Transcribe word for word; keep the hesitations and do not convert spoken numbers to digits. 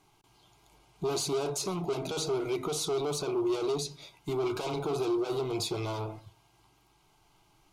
La ciudad se encuentra sobre ricos suelos aluviales y volcánicos del valle mencionado.